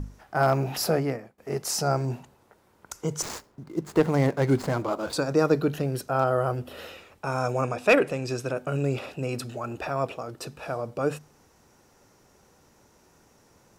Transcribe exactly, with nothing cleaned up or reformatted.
Um, so yeah, it's um, it's it's definitely a, a good soundbar though. So the other good things are um, uh, one of my favourite things is that it only needs one power plug to power both.